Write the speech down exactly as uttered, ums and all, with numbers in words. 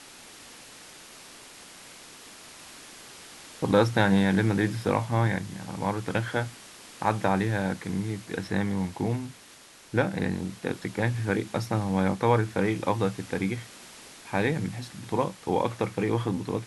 والله يا اسطى، يعني ريال مدريد الصراحة يعني على مر تاريخها عدى عليها كمية أسامي ونجوم. لا يعني أنت بتتكلم في فريق أصلا هو يعتبر الفريق الأفضل في التاريخ حاليا من حيث البطولات، هو أكتر فريق واخد بطولات